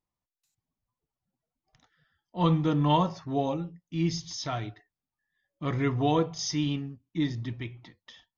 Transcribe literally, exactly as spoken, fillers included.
On the north wall, east side, a rewards scene is depicted.